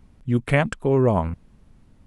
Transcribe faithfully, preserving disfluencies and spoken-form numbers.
You can't go wrong.